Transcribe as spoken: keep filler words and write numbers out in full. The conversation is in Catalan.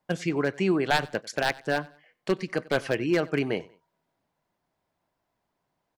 L'art figuratiu i l'art abstracte, tot i que preferia el primer.